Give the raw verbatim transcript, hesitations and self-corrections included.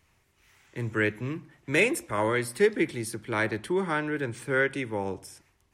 In Britain, mains power is typically supplied at two hundred thirty volts.